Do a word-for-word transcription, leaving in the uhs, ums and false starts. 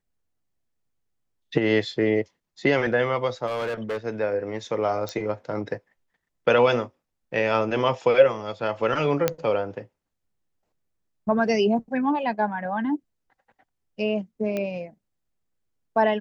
Sí, sí, sí, a mí también me ha pasado varias veces de haberme insolado así bastante. Pero bueno, eh, ¿a dónde más fueron? O sea, ¿fueron a algún restaurante? Como te dije, fuimos a la Camarona, este, para el